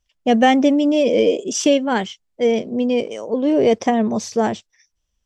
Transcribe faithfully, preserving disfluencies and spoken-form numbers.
Ya bende mini e, şey var. E, mini oluyor ya termoslar.